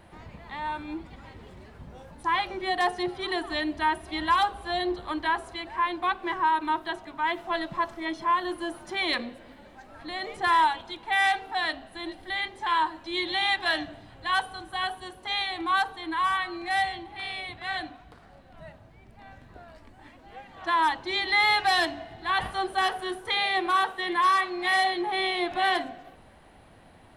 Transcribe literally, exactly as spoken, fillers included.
ähm, zeigen wir, dass wir viele sind, dass wir laut sind und dass wir keinen Bock mehr haben auf das gewaltvolle patriarchale System. Flinter, die kämpfen, sind Flinter, die leben. Lasst uns das System aus den Angeln heben. Da, die leben. Lasst uns das System aus den Angeln heben.